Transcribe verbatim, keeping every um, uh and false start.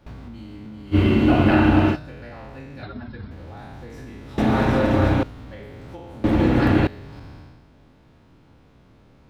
มีมีลำดับว่าถ้าเกิดไปเอาเล่นกันแล้วมันจะเหมือนว่าไปสนิทเข้ามาเลยไปควบคุมเรื่องการ